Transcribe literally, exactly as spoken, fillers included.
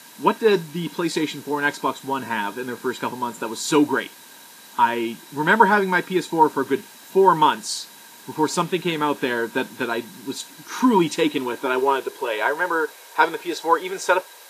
What did the PlayStation four and Xbox One have in their first couple months that was so great? I remember having my P S four for a good four months before something came out there that, that I was truly taken with, that I wanted to play. I remember having the P S four even set up